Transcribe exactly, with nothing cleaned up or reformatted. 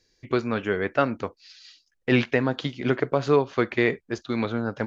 y pues no llueve tanto. El tema aquí, lo que pasó fue que estuvimos en una